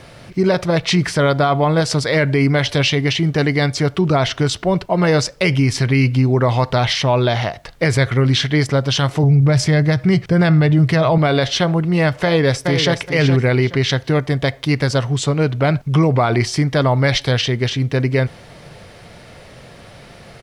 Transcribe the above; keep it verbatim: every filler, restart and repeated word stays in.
illetve Csíkszeredában lesz az Erdélyi Mesterséges Intelligencia Tudásközpont, amely az egész régióra hatással lehet. Ezekről is részletesen fogunk beszélgetni, de nem megyünk el amellett sem, hogy milyen fejlesztések, fejlesztések előrelépések történtek kétezer-huszonötben globális szinten a mesterséges intelligencia